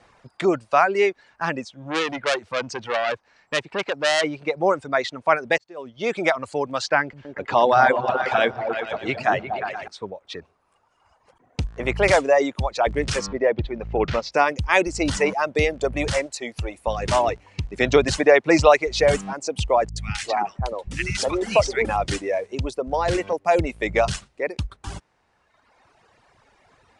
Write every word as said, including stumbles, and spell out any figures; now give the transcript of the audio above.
good value, and it's really great fun to drive. Now, if you click up there, you can get more information and find out the best deal you can get on a Ford Mustang at carwow dot co dot U K. Thanks for watching. If you click over there, you can watch our group test video between the Ford Mustang, Audi T T and B M W M two thirty-five i. If you enjoyed this video, please like it, share it and subscribe to our channel. And here's what the Easter in our video. It was the My Little Pony figure. Get it?